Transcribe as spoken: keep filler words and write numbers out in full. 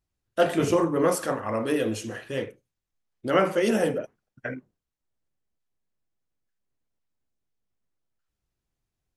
اكل شرب مسكن عربيه مش محتاج. انما الفقير هيبقى يعني.